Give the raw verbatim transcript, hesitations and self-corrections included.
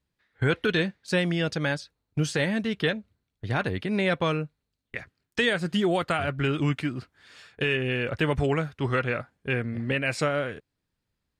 Hørte du det, sagde Mira til Mads. Nu sagde han det igen, og jeg er da ikke en nærbolle. Ja, det er altså de ord, der er blevet udgivet. Øh, og det var Pola, du hørte her. Øh, men altså,